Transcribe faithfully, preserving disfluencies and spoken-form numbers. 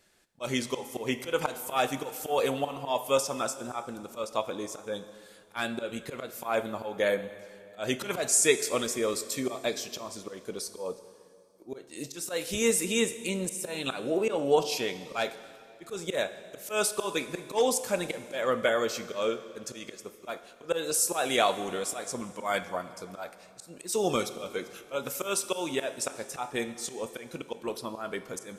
but he's got four. He could have had five. He got four in one half. First time that's been happened in the first half, at least, I think. And uh, he could have had five in the whole game. Uh, he could have had six. Honestly, there was two extra chances where he could have scored. It's just like he is. He is insane. Like what we are watching, like because yeah, the first goal, the, the goals kind of get better and better as you go until you get to the like. But they're slightly out of order. It's like someone blind ranked and like it's, it's almost perfect. But like, the first goal, yeah, it's like a tapping sort of thing. Could have got blocked on the line, but he puts it in.